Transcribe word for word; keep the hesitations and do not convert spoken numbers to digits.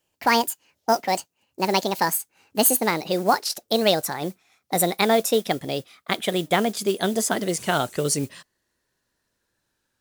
Quiet, awkward, never making a fuss. This is the man who watched in real time as an M O T company actually damaged the underside of his car, causing